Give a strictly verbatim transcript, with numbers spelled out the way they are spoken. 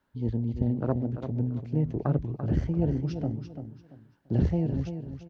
يا غنيتين ربنا كتب لنا ثلاثة وأربعة لخير المجتمع، لخير المجتمع.